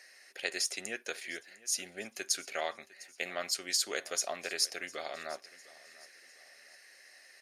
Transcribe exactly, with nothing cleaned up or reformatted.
prädestiniert dafür, sie im Winter zu tragen, wenn man sowieso etwas anderes darüber anhat.